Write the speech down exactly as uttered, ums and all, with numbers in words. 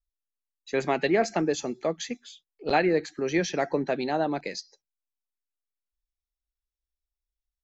Si els materials també són tòxics, l'àrea d'explosió serà contaminada amb aquest.